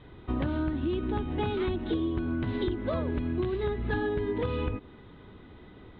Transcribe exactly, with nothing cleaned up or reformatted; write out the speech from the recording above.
Los hitos ven aquí y ¡pum! Una sonrisa.